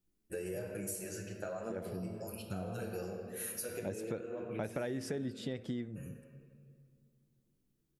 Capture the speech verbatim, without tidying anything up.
Daí é a princesa que tá lá na torre, onde tá o dragão. Só que mas, pra, mas pra isso ele tinha que